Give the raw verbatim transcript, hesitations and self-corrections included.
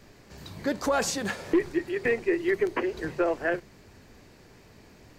Good question. Do you, you think that you can paint yourself heavy?